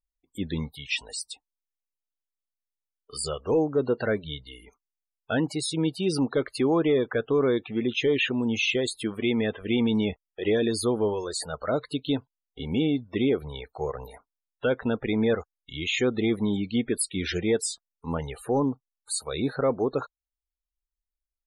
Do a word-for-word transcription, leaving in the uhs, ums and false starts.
Идентичность. Задолго до трагедии. Антисемитизм как теория, которая к величайшему несчастью время от времени реализовывалась на практике, имеет древние корни. Так, например, еще древнеегипетский жрец Манифон в своих работах